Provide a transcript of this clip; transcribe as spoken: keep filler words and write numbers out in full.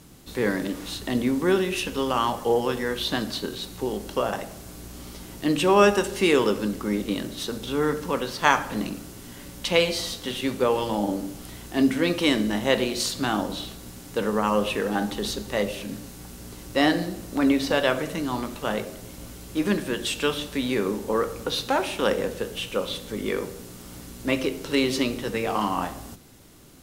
experience, and you really should allow all your senses full play. Enjoy the feel of ingredients, observe what is happening, taste as you go along, and drink in the heady smells that arouse your anticipation. Then, when you set everything on a plate, even if it's just for you, or especially if it's just for you, make it pleasing to the eye.